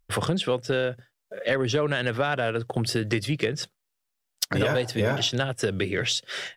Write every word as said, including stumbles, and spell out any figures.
Overigens, want uh, Arizona en Nevada, dat komt uh, dit weekend. En dan ja, weten we ja. wie de Senaat uh, beheerst.